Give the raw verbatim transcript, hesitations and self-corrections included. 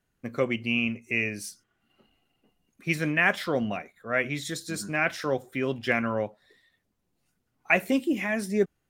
Nakobe Dean is he's a natural Mike, right? He's just this mm-hmm. natural field general. I think he has the